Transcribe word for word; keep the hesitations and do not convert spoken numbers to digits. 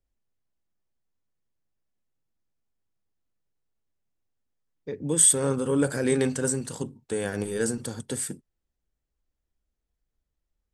بص انا اقدر اقول لك عليه ان انت لازم تاخد، يعني لازم تحط في